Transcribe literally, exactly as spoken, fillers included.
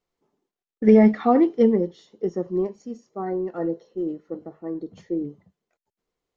The iconic image is of Nancy spying on a cave from behind a tree.